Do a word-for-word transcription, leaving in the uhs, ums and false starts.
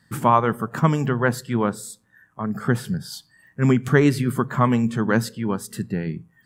Father, for coming to rescue us on Christmas. And we praise you for coming to rescue us today.